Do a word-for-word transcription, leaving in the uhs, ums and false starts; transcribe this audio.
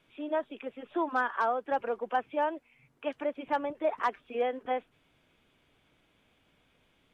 sino sí que se suma a otra preocupación, que es precisamente accidentes